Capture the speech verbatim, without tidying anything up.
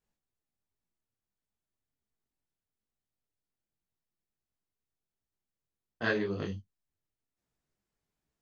ايوه ايوه.